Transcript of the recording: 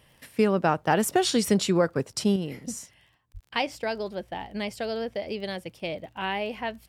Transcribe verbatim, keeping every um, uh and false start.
feel about that, especially since you work with teens? I struggled with that, and I struggled with it even as a kid. I have